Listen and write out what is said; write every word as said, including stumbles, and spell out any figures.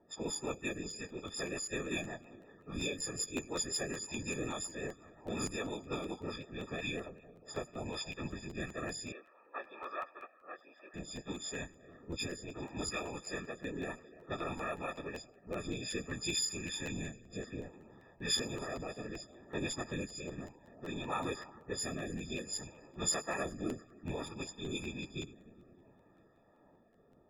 Współsprawdzialiście celeste время. В Ельцинский после советских девяностые он сделал главу кружительную карьеру, став помощником президента России, одним из авторов Российской Конституции, участником мозгового центра Кремля, в котором вырабатывались важнейшие политические решения тех лет. Решения вырабатывались, конечно, коллективно, принимал их персональный Ельцин, но Сахаров был, может быть, и невеликий